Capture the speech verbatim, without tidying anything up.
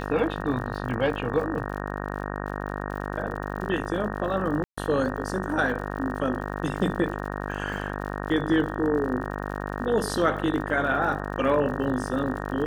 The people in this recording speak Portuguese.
bastante do, do se diverte jogando? Cara, divertir é uma palavra muito forte, eu sinto raiva, como falo. Porque, tipo, não sou aquele cara, ah, pró, bonzão, tudo,